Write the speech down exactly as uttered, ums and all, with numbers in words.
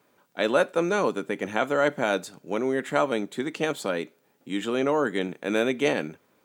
I let them know that they can have their iPads when we are traveling to the campsite, usually in Oregon, and then again